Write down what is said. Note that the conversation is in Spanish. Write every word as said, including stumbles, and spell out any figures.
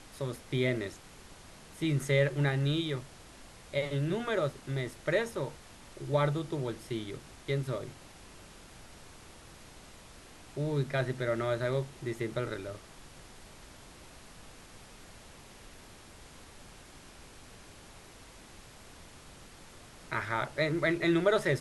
sostienes, sin ser un anillo. En números me expreso, guardo tu bolsillo. ¿Quién soy? Uy, casi, pero no, es algo distinto al reloj. Ajá, en, en, el número se